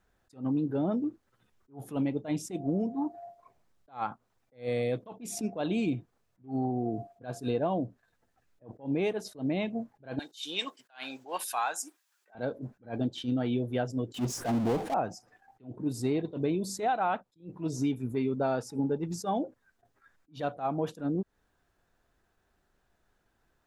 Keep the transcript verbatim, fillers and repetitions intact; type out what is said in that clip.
se eu não me engano. O Flamengo está em segundo. Tá. É, o top cinco ali do Brasileirão é o Palmeiras, Flamengo, Bragantino, que está em boa fase. Cara, o Bragantino aí, eu vi as notícias, está em boa fase. Tem um Cruzeiro também e o Ceará, que inclusive veio da segunda divisão, já está mostrando.